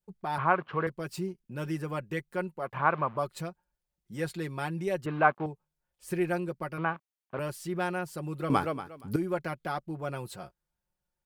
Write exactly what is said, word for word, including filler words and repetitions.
पाहाड छोडेपछि नदी जब डेक्कन पठारमा बग्छ, यसले मान्डिया जिल्लाको श्रीरङ्गपटना र सिवाना समुद्रमा दुईवटा टापु बनाउँछ।